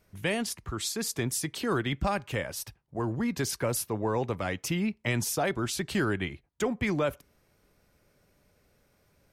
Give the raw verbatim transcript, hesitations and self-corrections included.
Advanced Persistent Security Podcast, where we discuss the world of I T and cybersecurity. Don't be left